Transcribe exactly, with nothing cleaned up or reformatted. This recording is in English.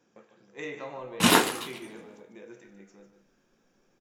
Hey, come on, man. Okay, okay, okay. Yeah, just take the next one.